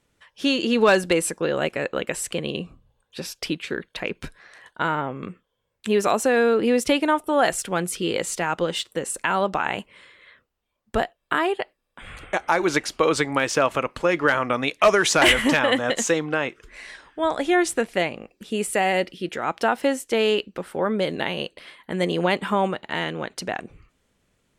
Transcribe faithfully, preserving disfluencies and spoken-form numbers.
He he was basically like a like a skinny, just teacher type. Um, he was also he was taken off the list once he established this alibi. But I I was exposing myself at a playground on the other side of town that same night. Well, here's the thing. He said he dropped off his date before midnight, and then he went home and went to bed.